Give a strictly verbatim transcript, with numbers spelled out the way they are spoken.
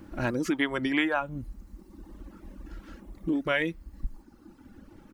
อ่านหนังสือพิมพ์วันนี้หรือยังรู้ไหม